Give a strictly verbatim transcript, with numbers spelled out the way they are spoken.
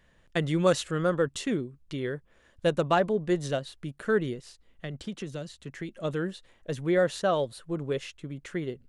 And you must remember too, dear, that the Bible bids us be courteous and teaches us to treat others as we ourselves would wish to be treated.